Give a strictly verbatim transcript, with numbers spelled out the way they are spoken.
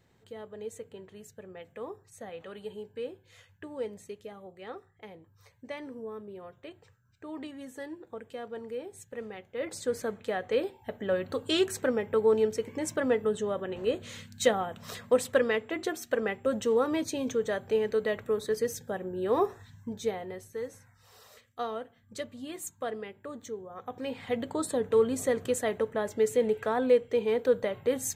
क्या बने secondary spermatocyte, और यहीं पे टू एन से क्या हो गया एन। देन हुआ मियोटिक टू डिवीजन और क्या बन गए स्पर्मेटिड्स, जो सब क्या थे हैप्लॉइड। तो एक स्पर्मेटोगोनियम से कितने स्पर्मेटोजोआ बनेंगे चार, और स्पर्मेटिड जब स्पर्मेटोजोआ में चेंज हो जाते हैं तो दैट प्रोसेस इज स्पर्मियोजेनेसिस। और जब ये स्पर्मेटोजोआ अपने हेड को सर्टोली सेल के साइटोप्लाज्म में से निकाल लेते हैं तो दैट इज